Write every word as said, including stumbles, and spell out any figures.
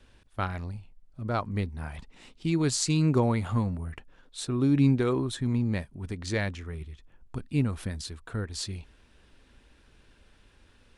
Finally, about midnight, he was seen going homeward, saluting those whom he met with exaggerated but inoffensive courtesy.